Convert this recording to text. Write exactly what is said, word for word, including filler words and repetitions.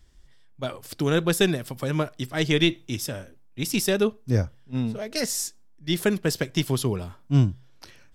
But to another person, that for, for example, if I hear it, it's a uh, racist, uh, though. Yeah. Mm. So I guess different perspective also lah. Mm.